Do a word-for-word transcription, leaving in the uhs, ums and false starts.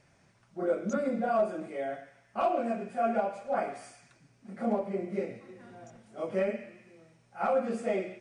with a million dollars in here, I wouldn't have to tell y'all twice to come up here and get it. Okay? I would just say,